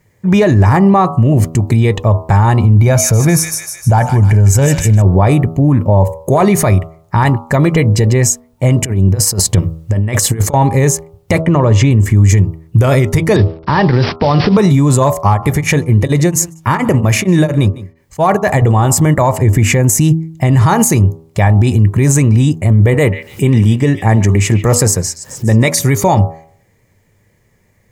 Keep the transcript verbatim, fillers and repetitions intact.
be a landmark move to create a pan-India service that would result in a wide pool of qualified and committed judges entering the system. The next reform is technology infusion. The ethical and responsible use of artificial intelligence and machine learning for the advancement of efficiency enhancing can be increasingly embedded in legal and judicial processes. The next reform